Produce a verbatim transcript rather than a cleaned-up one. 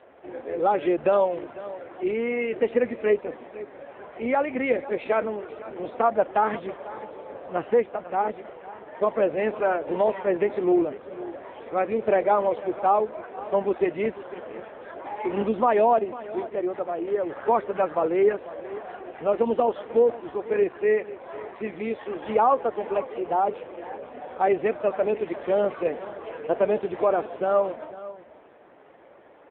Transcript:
Lagedão e Teixeira de Freitas. E alegria, fechar no, no sábado à tarde, na sexta à tarde, com a presença do nosso presidente Lula. Vai vir entregar um hospital, como você disse, um dos maiores do interior da Bahia, o Costa das Baleias. Nós vamos aos poucos oferecer serviços de alta complexidade, a exemplo do tratamento de câncer, tratamento de coração,